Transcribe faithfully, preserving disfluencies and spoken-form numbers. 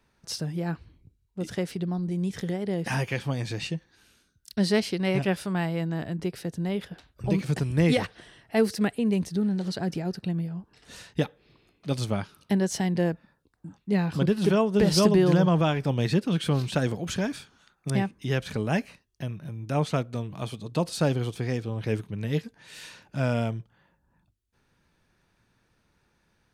Ja, wat geef je de man die niet gereden heeft? Ja, hij krijgt van mij een zesje. Een zesje? Nee, hij ja. krijgt van mij een, een dik vette negen. Een dikke vette negen? Ja, hij hoefde maar één ding te doen en dat was uit die auto klimmen, joh. Ja, dat is waar. En dat zijn de ja, goed, Maar dit is wel, dit is wel het dilemma waar ik dan mee zit. Als ik zo'n cijfer opschrijf, dan denk ja. ik, je hebt gelijk. En, en daarom sluit ik dan, als het, dat het cijfer is wat we geven, dan geef ik me negen. Um,